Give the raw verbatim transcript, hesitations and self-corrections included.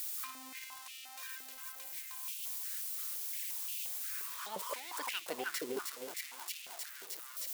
I've called the company to